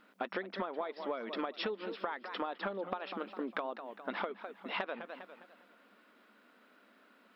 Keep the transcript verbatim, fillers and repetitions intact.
I drink to my wife's woe, to my children's rags, to my eternal banishment from God and hope and heaven.